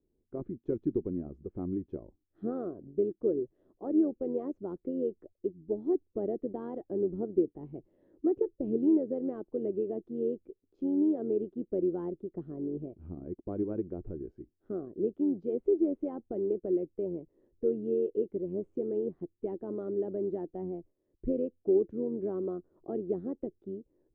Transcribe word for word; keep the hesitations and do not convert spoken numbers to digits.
काफी चर्चित उपन्यास द फैमिली चाव। हाँ बिल्कुल, और ये उपन्यास वाकई एक एक बहुत परतदार अनुभव देता है। मतलब पहली नजर में आपको लगेगा कि एक चीनी अमेरिकी परिवार की कहानी है। हाँ, एक पारिवारिक गाथा जैसी। हाँ, लेकिन जैसे जैसे आप पन्ने पलटते हैं तो ये एक रहस्यमयी हत्या का मामला बन जाता है, फिर एक कोर्ट रूम ड्रामा, और यहाँ तक कि